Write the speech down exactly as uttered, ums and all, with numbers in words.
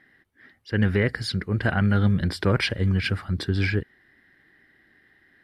Seine Werke sind unter anderem ins Deutsche, Englische, Französische